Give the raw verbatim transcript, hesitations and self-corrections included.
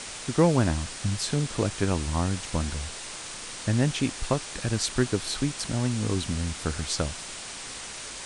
The girl went out and soon collected a large bundle, and then she plucked at a sprig of sweet-smelling rosemary for herself.